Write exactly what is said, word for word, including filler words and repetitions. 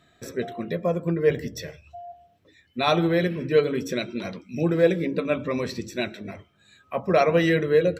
పెట్టుకుంటే పదకొండు వేలకు ఇచ్చారు. నాలుగు వేలకు ఉద్యోగాలు ఇచ్చినట్టున్నారు, మూడు వేలకు ఇంటర్నల్ ప్రమోషన్ ఇచ్చినట్టున్నారు. అప్పుడు అరవై ఏడు వేలకు